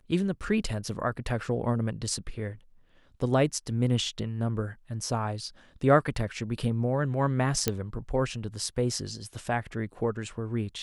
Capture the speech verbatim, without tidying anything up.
Even the pretense of architectural ornament disappeared. The lights diminished in number and size. The architecture became more and more massive in proportion to the spaces as the factory quarters were reached.